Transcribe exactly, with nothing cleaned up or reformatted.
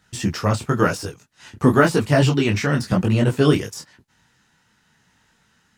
who trust Progressive. Progressive Casualty Insurance Company and Affiliates.